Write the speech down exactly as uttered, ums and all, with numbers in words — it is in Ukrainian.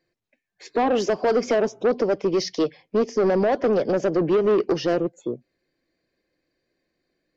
Сторож заходився розплутувати віжки, міцно намотані на задубілій уже руці.